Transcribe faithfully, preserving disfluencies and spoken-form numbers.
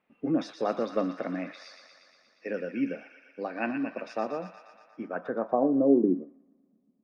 Unes plates d'entremès. Era de vida, la gana m'apressava i vaig agafar una oliva.